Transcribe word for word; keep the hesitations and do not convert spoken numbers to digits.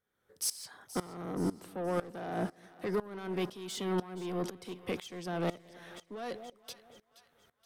um, for the, they're going on vacation and want to be able to take pictures of it. What